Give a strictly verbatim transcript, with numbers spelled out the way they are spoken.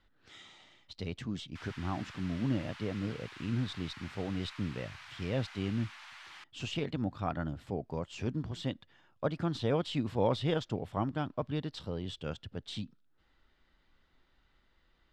Status i Københavns Kommune er dermed, at Enhedslisten får næsten hver fjerde stemme. Socialdemokraterne får godt sytten procent, og de konservative får også her stor fremgang og bliver det tredje største parti.